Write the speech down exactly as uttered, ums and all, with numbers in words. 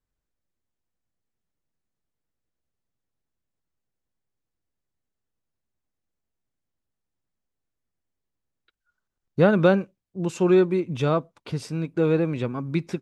Yani ben bu soruya bir cevap kesinlikle veremeyeceğim. Ama bir tık